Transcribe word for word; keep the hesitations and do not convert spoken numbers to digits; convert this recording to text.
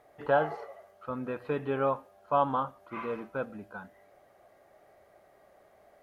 senators from the federal farmer to the Republican.